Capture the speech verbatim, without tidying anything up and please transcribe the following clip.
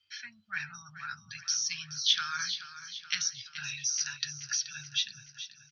Gravel around it seemed charred as if by a sudden explosion.